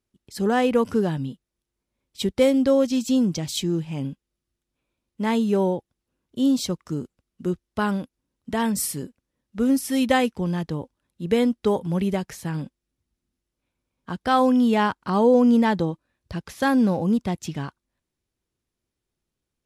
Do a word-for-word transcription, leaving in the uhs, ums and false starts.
空色くがみ、主天童寺神社周辺。内容、飲食、物販、ダンス、分水太鼓などイベント盛りだくさん。赤鬼や青鬼などたくさんの鬼たちが